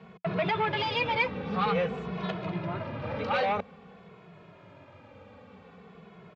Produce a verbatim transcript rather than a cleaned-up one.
बेटा फोटो ले लिए मेरे? हाँ। यस।